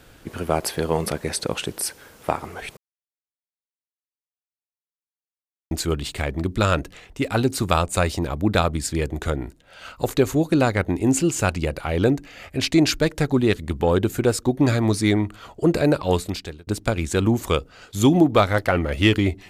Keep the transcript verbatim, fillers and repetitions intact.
die Privatsphäre unserer Gäste auch stets wahren möchten. Sehenswürdigkeiten geplant, die alle zu Wahrzeichen Abu Dhabis werden können. Auf der vorgelagerten Insel Saadiyat Island entstehen spektakuläre Gebäude für das Guggenheim Museum und eine Außenstelle des Pariser Louvre, so Mubarak al-Mahiri,